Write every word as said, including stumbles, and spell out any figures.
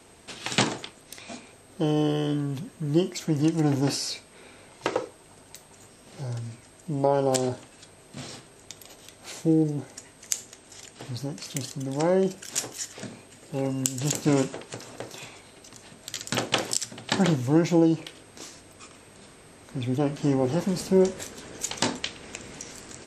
And next we get rid of this um, mylar form, because that's just in the way, and just do it pretty brutally, because we don't care what happens to it.